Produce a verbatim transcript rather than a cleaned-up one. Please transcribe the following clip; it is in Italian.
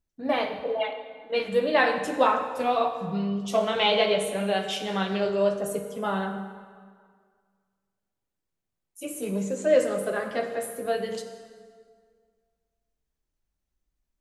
Mentre nel duemilaventiquattro, mh, c'ho una media di essere andata al cinema almeno due volte a settimana. Sì, sì, quest'estate sono stata anche al Festival del Cinema.